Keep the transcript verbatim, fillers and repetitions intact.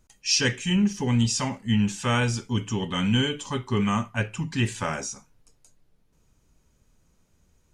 chacune fournissant une phase autour d'un neutre commun à toutes les phases.